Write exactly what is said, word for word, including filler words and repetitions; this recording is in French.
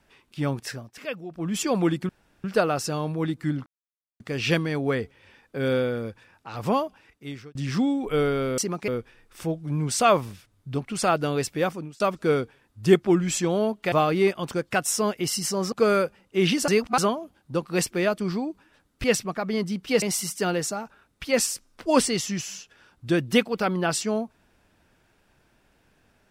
qui ont une très grosse pollution. Molécule là, c'est une molécule que jamais ouais euh, avant. Et je dis jour, euh, c'est manqué. Euh, faut que nous savions, donc tout ça dans le respect, faut nous savions que des pollutions qui varient entre quatre cents et six cents ans. Que, et juste ans, donc respect toujours. Pièce, je bien dit, pièce insister en ça, pièce processus de décontamination.